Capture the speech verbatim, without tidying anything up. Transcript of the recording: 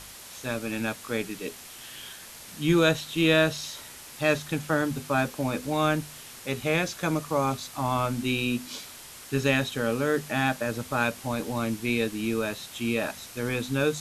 seven and upgraded it. U S G S has confirmed the five point one. It has come across on the Disaster Alert app as a five point one via the U S G S. There is no